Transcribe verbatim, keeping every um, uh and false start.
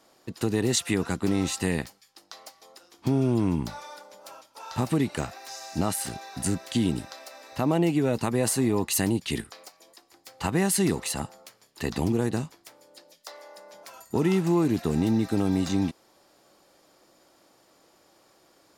ネットでレシピを確認して、うーん、パプリカ、ナス、ズッキーニ、玉ねぎは食べやすい大きさに切る。食べやすい大きさってどんぐらいだ？オリーブオイルとニンニクのみじん切り